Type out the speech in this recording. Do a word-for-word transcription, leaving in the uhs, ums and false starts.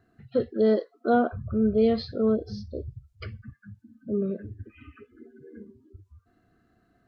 put the that in there so it's like a minute.